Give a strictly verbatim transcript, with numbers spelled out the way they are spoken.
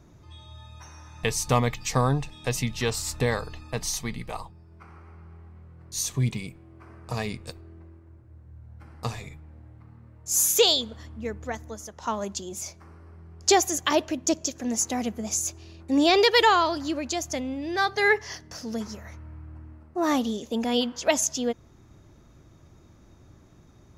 His stomach churned as he just stared at Sweetie Belle. Sweetie, I... I... Save your breathless apologies. Just as I'd predicted from the start of this. In the end of it all, you were just another player. Why do you think I addressed you as...